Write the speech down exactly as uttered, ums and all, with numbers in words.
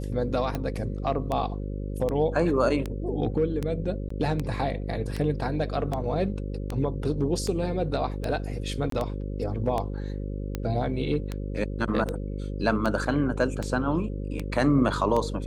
في ماده واحده كان اربع فروع. ايوه ايوه وكل ماده لها امتحان. يعني تخيل انت عندك اربع مواد هم بيبصوا اللي هي ماده واحده، لا هي مش ماده واحده، هي اربعه. فيعني ايه لما لما دخلنا ثالثه ثانوي كان خلاص